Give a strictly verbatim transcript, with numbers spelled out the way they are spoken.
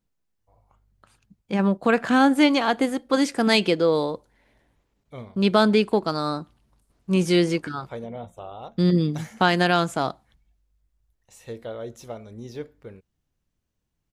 いや、もうこれ完全に当てずっぽでしかないけど、うん。にばんでいこうかな。にじゅうじかん。ファイナルアンサうん。ファイナルアンサー。ー。正解はいちばんのにじゅっぷん。